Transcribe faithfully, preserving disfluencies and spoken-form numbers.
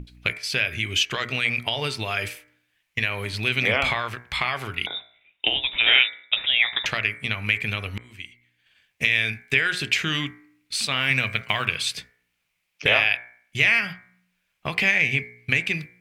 like I said, he was struggling all his life. You know, he's living yeah. in par- poverty. Try to, you know, make another movie. And there's a true sign of an artist that, yeah, yeah okay, he making